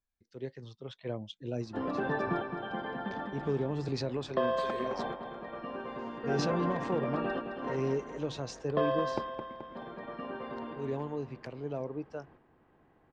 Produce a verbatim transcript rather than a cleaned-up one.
historia que nosotros queramos, el iceberg, ¿cierto? Y podríamos utilizar los elementos del iceberg. De esa misma forma, eh, los asteroides, podríamos modificarle la órbita